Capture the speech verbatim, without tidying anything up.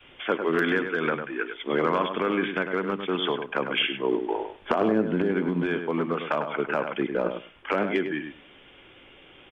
საკვირველია ზელანდიას, მაგრამ ავსტრალიის ნაკრებმა წელს ორი თამაში მოუღო. ძალიან ძლიერი გუნდი ეყოლება სამხრეთ აფრიკას. ფრანგები